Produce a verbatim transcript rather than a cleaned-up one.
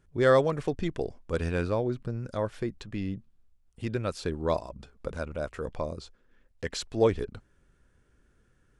We are a wonderful people, but it has always been our fate to be," he did not say robbed, but added after a pause, "exploited."